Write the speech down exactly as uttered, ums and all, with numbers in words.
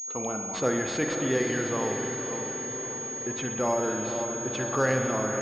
to win one. So you're sixty-eight years old. It's your daughter's, it's your granddaughter.